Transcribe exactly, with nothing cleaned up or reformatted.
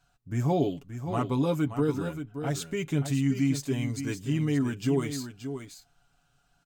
Behold, Behold, my beloved my brethren, beloved brethren, I speak unto I you speak these things, these that ye may rejoice, ye may rejoice